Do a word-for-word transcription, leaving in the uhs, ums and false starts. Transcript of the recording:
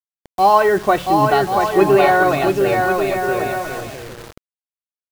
All your questions all about your questions Wiggly Arrow answer. Wiggly Arrow answer.